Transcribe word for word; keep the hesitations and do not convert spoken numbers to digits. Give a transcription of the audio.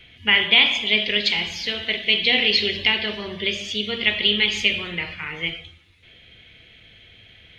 Valdés retrocesso per peggior risultato complessivo tra prima e seconda fase.